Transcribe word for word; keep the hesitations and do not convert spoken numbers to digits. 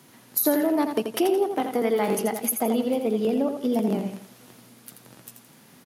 Solo una pequeña parte de la isla está libre del hielo y la nieve.